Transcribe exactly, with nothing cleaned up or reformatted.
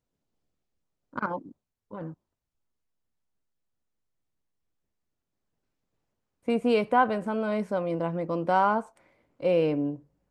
Ah, bueno. Sí, sí, estaba pensando eso mientras me contabas.